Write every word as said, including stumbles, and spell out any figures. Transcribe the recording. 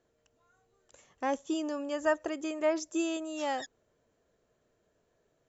афина у меня завтра день рождения